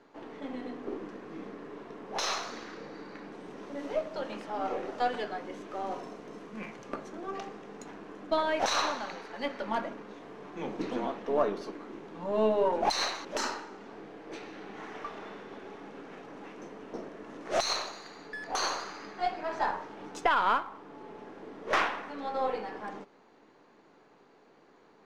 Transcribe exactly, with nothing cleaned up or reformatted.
ネットにさ、当たるじゃないですか。うん、その場合はどうなんですか、ネットまで。うん、その後は予測。おお。はい、来ました。来た？いつも通りな感じ。